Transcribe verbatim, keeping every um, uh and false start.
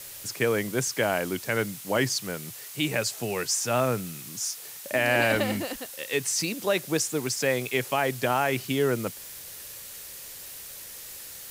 is killing this guy, Lieutenant Weissman. He has four sons. And it seemed like Whistler was saying, if I die here in the